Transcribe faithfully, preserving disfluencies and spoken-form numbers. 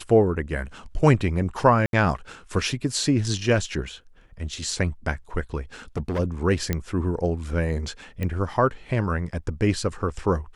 forward again, pointing and crying out, for she could see his gestures, and she sank back quickly, the blood racing through her old veins, and her heart hammering at the base of her throat.